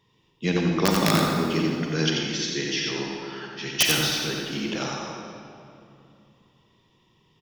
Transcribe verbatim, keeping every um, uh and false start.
Jenom klapání hodin u dveří svědčilo, že čas letí dál.